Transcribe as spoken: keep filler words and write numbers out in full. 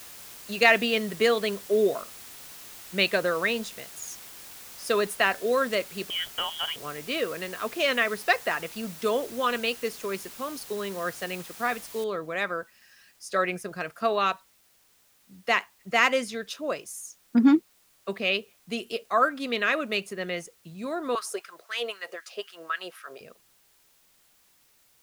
you got to be in the building or make other arrangements. So it's that or that people want to do. And then, okay, and I respect that. If you don't want to make this choice of homeschooling or sending to private school or whatever, starting some kind of co-op, that that is your choice. Mm-hmm. Okay. The argument I would make to them is you're mostly complaining that they're taking money from you.